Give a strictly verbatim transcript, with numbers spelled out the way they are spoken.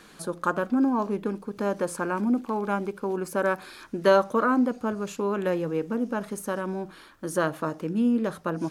سو قدرمنو اوریدونکو ته د سلامونو په وړاندې کولو سره د قرآن د پلوشو له یوې بلې برخې سره مو زه فاطمي له خپل